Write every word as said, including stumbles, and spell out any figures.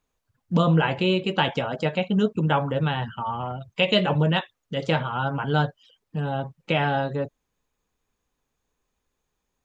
bơm lại cái cái tài trợ cho các cái nước Trung Đông để mà họ, các cái đồng minh á, để cho họ mạnh lên. Ờ, ca,